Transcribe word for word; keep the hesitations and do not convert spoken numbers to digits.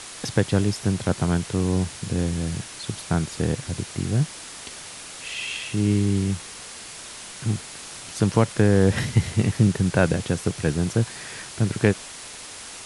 specialist în tratamentul de substanțe adictive și sunt foarte încântat de această prezență, pentru că